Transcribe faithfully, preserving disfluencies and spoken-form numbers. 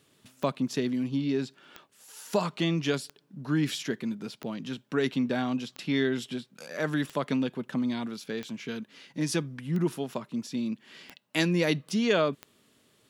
fucking save you. And he is fucking just grief-stricken at this point, just breaking down, just tears, just every fucking liquid coming out of his face and shit. And it's a beautiful fucking scene. And the idea